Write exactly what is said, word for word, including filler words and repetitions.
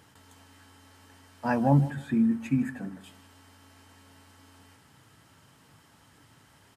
I want to see the chieftains.